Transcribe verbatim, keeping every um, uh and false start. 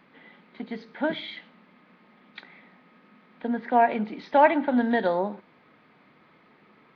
to just push the mascara into, starting from the middle,